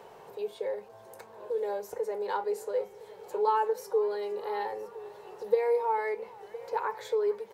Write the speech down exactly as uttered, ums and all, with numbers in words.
future. Who knows? Because, I mean, obviously, it's a lot of schooling, and it's very hard to actually